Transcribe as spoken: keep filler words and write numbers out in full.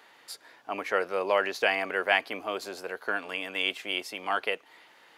um, which are the largest diameter vacuum hoses that are currently in the H V A C market.